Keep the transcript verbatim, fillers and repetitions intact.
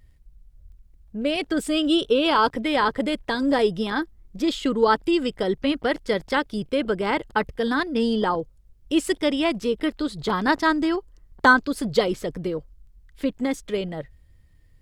में तुसें गी एह् आखदे आखदे तंग आई गेआं जे शुरुआती विकल्पें पर चर्चा कीते बगैर अटकलां नेईं लाओ, इस करियै जेकर तुस जाना चांह्दे ओ तां तुस जाई सकदे ओ। Fitness trainer